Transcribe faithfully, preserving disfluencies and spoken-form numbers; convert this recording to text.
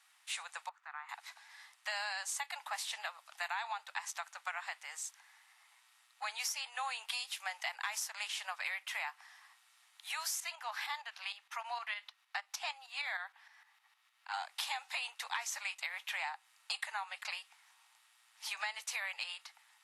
issue with the book that I have. The second question that I want to ask Doctor Barahat is, when you say no engagement and isolation of Eritrea, you single-handedly promoted a ten-year uh, campaign to isolate Eritrea economically, humanitarian aid,